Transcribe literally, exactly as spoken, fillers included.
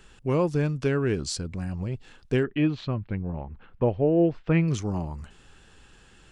"Well, then, there is," said Lamley. "There is something wrong. The whole thing's wrong."